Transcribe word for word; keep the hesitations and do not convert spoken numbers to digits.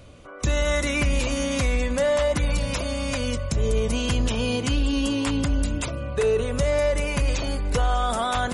तेरी मेरी तेरी मेरी तेरी मेरी कहानी।